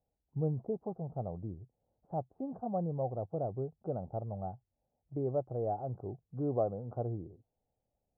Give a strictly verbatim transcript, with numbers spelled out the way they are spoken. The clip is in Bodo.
मोनसे फसंथानाव दि साबसिन खामानि मावग्राफोराबो गोनांथार नङा, बे बाथ्राया आंखौ गोबानो ओंखारहोयो।